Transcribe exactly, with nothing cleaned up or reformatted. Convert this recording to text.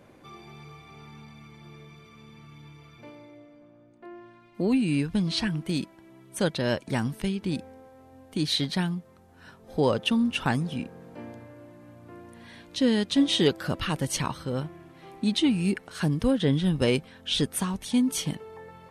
无语问上帝，作者杨飞利，第十章，火中传语。这真是可怕的巧合，以至于很多人认为是遭天谴。